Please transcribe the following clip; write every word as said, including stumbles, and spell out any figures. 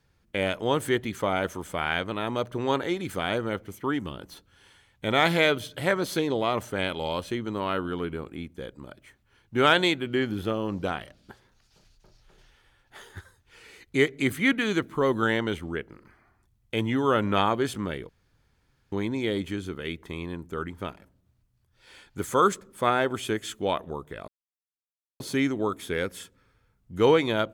at one fifty-five for five, and I'm up to one eighty-five after three months. And I have, haven't seen a lot of fat loss, even though I really don't eat that much. Do I need to do the zone diet? If you do the program as written, and you are a novice male between the ages of eighteen and thirty-five, the first five or six squat workouts, you'll see the work sets going up